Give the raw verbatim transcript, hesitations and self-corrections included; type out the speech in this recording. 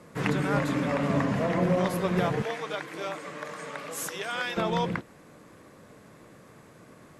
način ostavlja pogodak, sjajna lopta.